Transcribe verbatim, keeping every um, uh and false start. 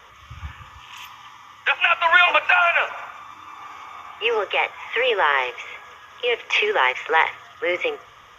That's not the real Madonna! You will get three lives. You have two lives left. Losing